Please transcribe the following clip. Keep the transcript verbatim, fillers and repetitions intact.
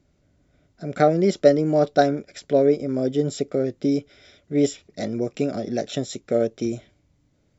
I'm currently spending more time exploring emerging security risks and working on election security